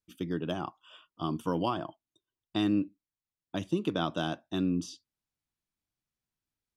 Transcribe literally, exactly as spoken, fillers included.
figured it out um, for a while. And I think about that, and